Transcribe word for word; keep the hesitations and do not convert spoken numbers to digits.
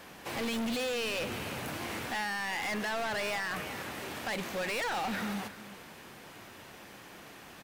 അല്ലെങ്കിൽ എന്താ പറയുക പരിപ്പുവടയോ